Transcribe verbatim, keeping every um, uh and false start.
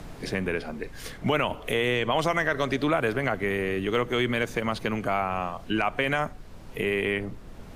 que sea interesante. Bueno, eh, vamos a arrancar con titulares. Venga, que yo creo que hoy merece más que nunca la pena. Eh,